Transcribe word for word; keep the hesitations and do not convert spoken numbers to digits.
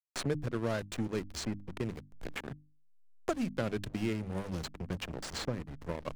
Smith had arrived too late to see the beginning of the picture, but he found it to be a more or less conventional society for all the